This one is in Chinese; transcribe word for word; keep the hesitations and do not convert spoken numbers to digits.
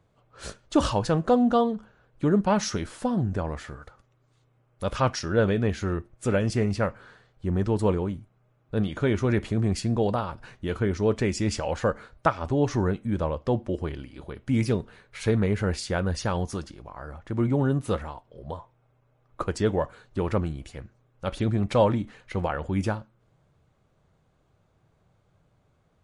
就好像刚刚有人把水放掉了似的。那他只认为那是自然现象，也没多做留意。那你可以说这萍萍心够大的，也可以说这些小事大多数人遇到了都不会理会，毕竟谁没事闲得吓唬自己玩啊？这不是庸人自扰吗？可结果有这么一天，那萍萍照例是晚上回家，